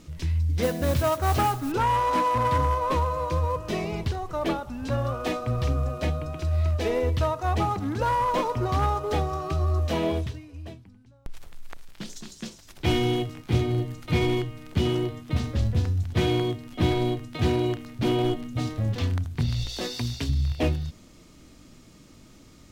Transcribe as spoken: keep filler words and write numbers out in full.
If they talk about love, they talk about love. They talk about love, love, love, oh sweet